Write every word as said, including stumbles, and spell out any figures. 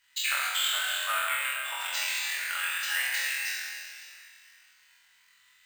Trapped, lonely, and poverty soon overtakes it.